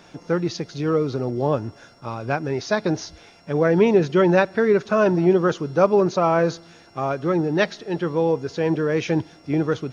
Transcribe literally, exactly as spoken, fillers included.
thirty-six zeros and a one, uh, that many seconds. And what I mean is during that period of time, the universe would double in size. Uh, during the next interval of the same duration, the universe would